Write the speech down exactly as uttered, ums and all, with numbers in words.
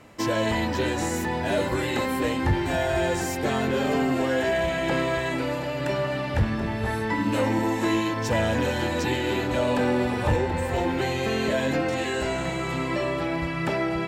Changes, everything has gone away. No eternity, no hope for me and you.